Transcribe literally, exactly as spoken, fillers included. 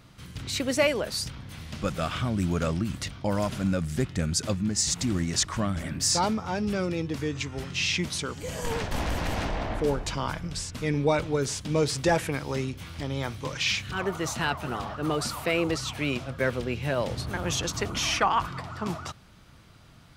She was A-list. But the Hollywood elite are often the victims of mysterious crimes. Some unknown individual shoots her four times in what was most definitely an ambush. How did this happen on the most famous street of Beverly Hills? I was just in shock. Complete